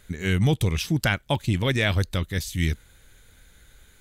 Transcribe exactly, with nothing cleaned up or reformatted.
motoros futár, aki vagy elhagyta a kesztyűjét,